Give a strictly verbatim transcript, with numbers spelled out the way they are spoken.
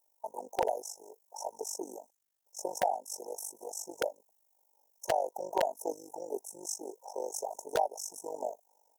反正过来时很不适应，身上起了许多湿疹。在公转做义工的居士和想出家的师兄们